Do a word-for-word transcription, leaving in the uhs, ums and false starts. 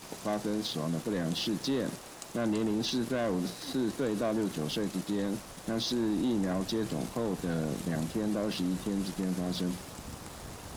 发生死亡的不良事件。那年龄是在五十四岁到六十九岁之间，那是疫苗接种后的两天到二十一天之间发生。